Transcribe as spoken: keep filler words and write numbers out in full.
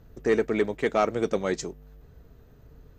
തേലപ്പള്ളി മുഖ്യ കാർമ്മികത്വം വഹിച്ചു.